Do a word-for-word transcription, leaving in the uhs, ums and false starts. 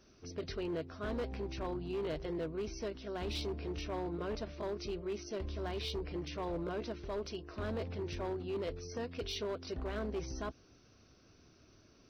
between the climate control unit and the recirculation control motor. Faulty recirculation control motor, faulty climate control unit circuit short to ground. This sub